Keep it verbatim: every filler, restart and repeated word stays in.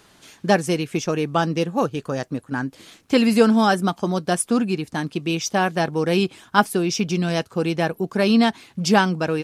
در زیر فشار بندرها حکایت میکنند. تلویزیون ها از مقامات دستور گرفتند که بیشتر درباره افزایش جنایتکاری در اوکراین، جنگ برای